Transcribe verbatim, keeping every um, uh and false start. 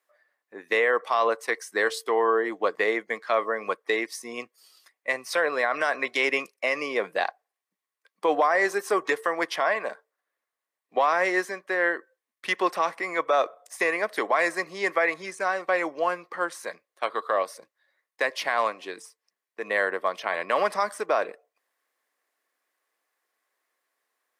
their politics, their story, what they've been covering, what they've seen. And certainly I'm not negating any of that. But why is it so different with China? Why isn't there people talking about standing up to it? Why isn't he inviting, he's not inviting one person, Tucker Carlson, that challenges the narrative on China. No one talks about it.